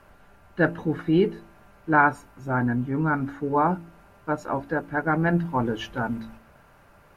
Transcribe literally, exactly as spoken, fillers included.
Der Prophet las seinen Jüngern vor, was auf der Pergamentrolle stand.